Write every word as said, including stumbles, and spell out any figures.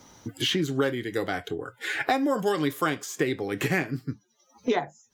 She's ready to go back to work. And more importantly, Frank's stable again. Yes.